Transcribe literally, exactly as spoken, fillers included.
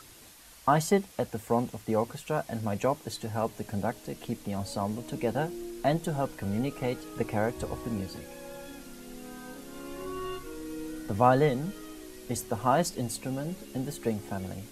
I sit at the front of the orchestra, and my job is to help the conductor keep the ensemble together and to help communicate the character of the music. The violin is the highest instrument in the string family.